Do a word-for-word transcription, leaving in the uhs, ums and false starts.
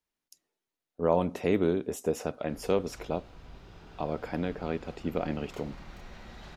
Round Table ist deshalb ein Service Club, aber keine karitative Einrichtung.